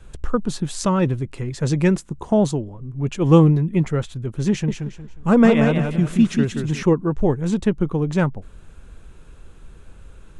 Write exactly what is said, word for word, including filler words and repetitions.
purposive side of the case as against the causal one, which alone interested the physician, I may add a few features to the short report as a typical example.